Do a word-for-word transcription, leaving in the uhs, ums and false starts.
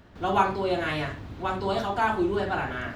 เราวางตัวยังไงอะวางตัวให้เขากล้าคุยด้วยปะล่ะนา